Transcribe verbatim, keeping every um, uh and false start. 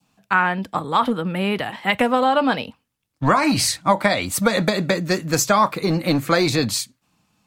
and a lot of them made a heck of a lot of money. Right, okay. But, but, but the, the stock in, inflated